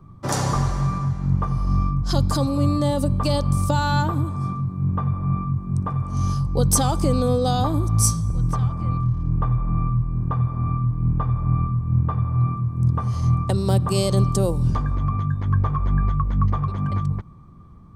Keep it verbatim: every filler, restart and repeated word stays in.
How come we never get far? We're talking a lot. Am I getting through?